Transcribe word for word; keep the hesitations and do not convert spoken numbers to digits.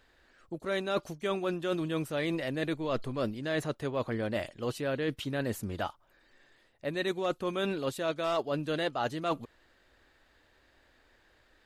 우크라이나 국영원전 운영사인 에네르고아톰은 이날 사태와 관련해 러시아를 비난했습니다. 에네르고아톰은 러시아가 원전의 마지막